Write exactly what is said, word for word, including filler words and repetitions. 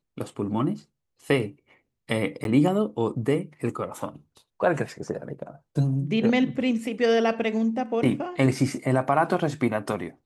¿Los pulmones? C, eh, ¿el hígado? O D, el corazón. ¿Cuál crees que sea, Ricardo? Dime el principio de la pregunta, Sí, porfa. el, sis- el aparato respiratorio.